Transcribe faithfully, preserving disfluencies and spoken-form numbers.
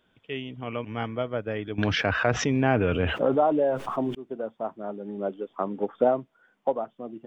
که این حالا منبع و دلیل مشخصی نداره. بله، همونطور که در صحنه علنی مجلس هم گفتم، خب اسنادی که